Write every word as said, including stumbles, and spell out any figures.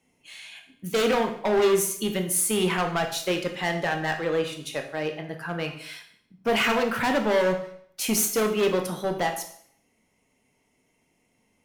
they don't always even see how much they depend on that relationship, right, and the coming. But how incredible to still be able to hold that